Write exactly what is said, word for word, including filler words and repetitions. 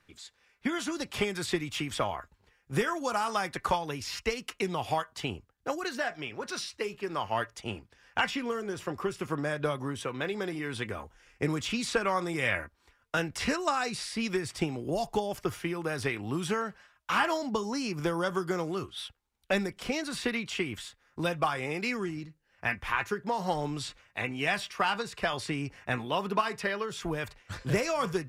Here's who the Kansas City Chiefs are. They're what I like to call a stake in the heart team. Now, what does that mean? What's a stake in the heart team? I actually learned this from Christopher Mad Dog Russo many, many years ago, in which he said on the air, until I see this team walk off the field as a loser, I don't believe they're ever going to lose. And the Kansas City Chiefs, led by Andy Reid and Patrick Mahomes, and yes, Travis Kelce, and loved by Taylor Swift, they are the